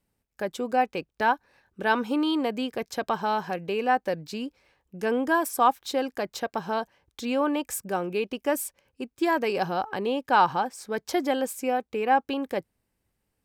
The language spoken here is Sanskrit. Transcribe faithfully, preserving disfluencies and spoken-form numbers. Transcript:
कचुगा टेक्टा, ब्राह्मिणी नदी कच्छपः Hardella तर्जी, Ganga softshell कच्छपः Trionyx gangeticus इत्यादयः अनेकाः स्वच्छजलस्य टेरापिन् कच्छपः